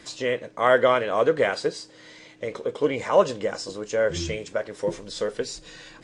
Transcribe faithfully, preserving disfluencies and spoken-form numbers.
oxygen and argon and other gases, including halogen gases, which are exchanged back and forth from the surface.